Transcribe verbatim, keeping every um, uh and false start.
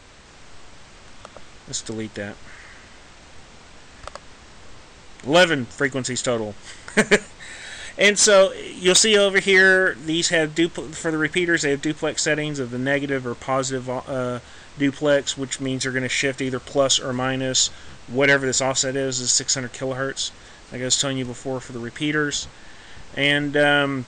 Let's delete that. eleven frequencies total. And so you'll see over here, these have dupl for the repeaters, they have duplex settings of the negative or positive uh, duplex, which means they're going to shift either plus or minus whatever this offset is. Is six hundred kilohertz, like I was telling you before, for the repeaters. And um,